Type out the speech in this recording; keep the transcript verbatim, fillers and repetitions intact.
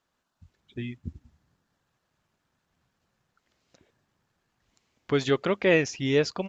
Sí, pues yo creo que sí es como